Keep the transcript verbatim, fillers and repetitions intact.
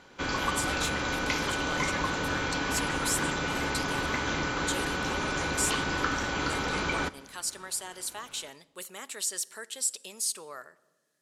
Customer satisfaction with mattresses purchased in-store.